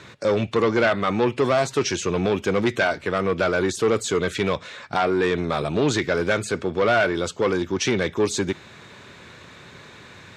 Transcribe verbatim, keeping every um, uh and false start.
un programma molto vasto, ci sono molte novità che vanno dalla ristorazione fino alle, alla musica, alle danze popolari, la scuola di cucina, i corsi di